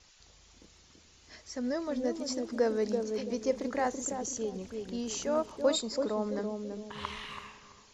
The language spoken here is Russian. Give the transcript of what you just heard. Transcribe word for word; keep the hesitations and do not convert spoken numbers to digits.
Со мной можно отлично поговорить, ведь я прекрасный собеседник и еще очень скромно.